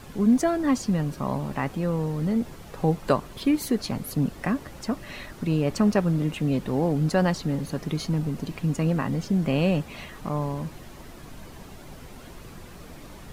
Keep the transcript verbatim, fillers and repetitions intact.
운전하시면서 라디오는 더욱더 필수지 않습니까? 그렇죠? 우리 애청자분들 중에도 운전하시면서 들으시는 분들이 굉장히 많으신데 어,